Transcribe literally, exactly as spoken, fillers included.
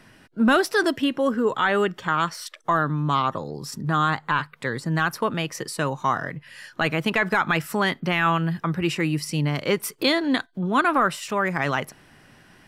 Most of the people who I would cast are models, not actors. And that's what makes it so hard. Like, I think I've got my Flint down. I'm pretty sure you've seen it. It's in one of our story highlights.